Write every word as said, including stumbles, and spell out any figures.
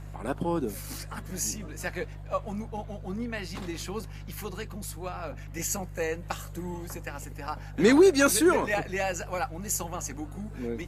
par la prod. Impossible. C'est-à-dire qu'on on, on imagine des choses, il faudrait qu'on soit des centaines partout, et cetera, et cetera. Mais oui, bien sûr. Les, les, les hasards, voilà, on est cent vingt, c'est beaucoup, ouais. mais